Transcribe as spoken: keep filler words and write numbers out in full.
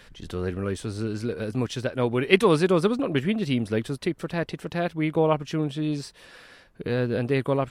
Jeez, does I didn't realise it was as, as much as that. No, but it does, it does. There was nothing between the teams. Like, it was tit for tat, tit for tat. We goal opportunities, uh, and they goal